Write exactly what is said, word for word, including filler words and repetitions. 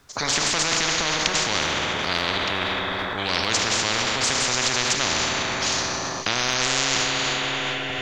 Consigo fazer aquele caldo por fora. Ah, o arroz por fora eu não consigo fazer direito não.